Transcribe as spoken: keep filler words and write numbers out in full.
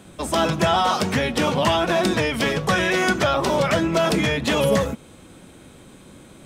صلداك جبران اللي في طيبه وعلمه يجود